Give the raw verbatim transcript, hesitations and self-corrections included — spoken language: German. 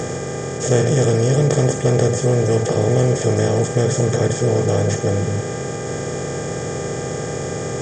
Seit ihrer Nierentransplantation sorgt Raumann für mehr Aufmerksamkeit für Organspenden.